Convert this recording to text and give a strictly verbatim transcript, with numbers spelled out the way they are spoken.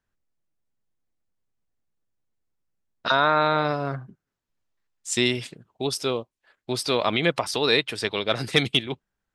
Ah, sí, justo, justo, a mí me pasó, de hecho, se colgaron de mi luz.